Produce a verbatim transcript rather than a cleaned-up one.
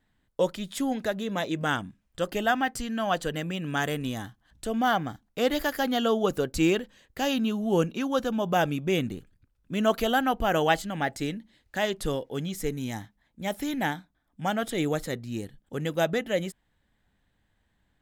Ok ichung' ka gima ibam. To kela matin nowacho ne min mare niya, to mama, ere kaka nyalo wuotho tir ka in iwuon iwuotho mobami bende? Min okela noparo wachno matin, kaeto onyise niya, nyathina, mano to iwacho adier. Onego abed ranyisi